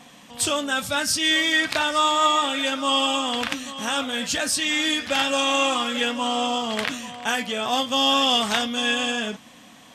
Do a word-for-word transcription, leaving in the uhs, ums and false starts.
تو نفسی برای ما، همه کسی برای ما، اگه آقا همه